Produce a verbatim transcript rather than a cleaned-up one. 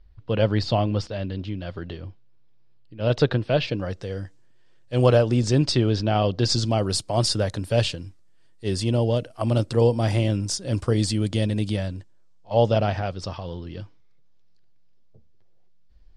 but every song must end and you never do. You know, that's a confession right there. And what that leads into is now this is my response to that confession is, you know what? I'm going to throw up my hands and praise you again and again. All that I have is a hallelujah.